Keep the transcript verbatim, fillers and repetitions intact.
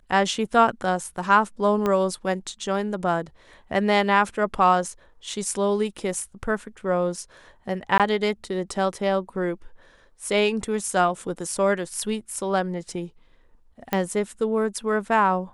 As she thought thus, the half-blown rose went to join the bud, and then, after a pause, she slowly kissed the perfect rose and added it to the telltale group, saying to herself with a sort of sweet solemnity, as if the words were a vow,